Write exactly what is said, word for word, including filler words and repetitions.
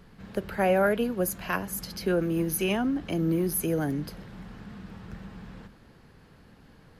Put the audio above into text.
The priority was passed to a museum in New Zealand.